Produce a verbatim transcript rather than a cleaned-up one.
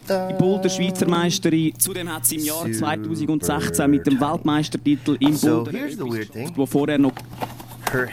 Die Boulder Schweizer Meisterin. Zudem hat sie im Jahr zweitausendsechzehn mit dem Weltmeistertitel im Boulder, so, wo vorher noch